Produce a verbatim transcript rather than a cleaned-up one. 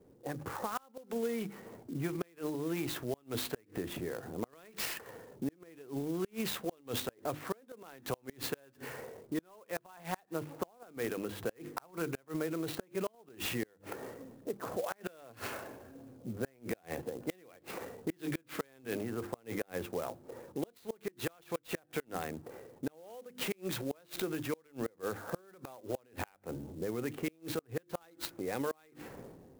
And probably you've made at least one mistake this year. Am I right? You made at least one mistake. A friend of mine told me, he said, you know, if I hadn't have thought I made a mistake, I would have never made a mistake at all this year. And quite a vain guy, I think. Anyway, he's a good friend, and he's a funny guy as well. Let's look at Joshua chapter nine. Now all the kings west of the Jordan River heard about what had happened. They were the kings of the Hittites, the Amorites,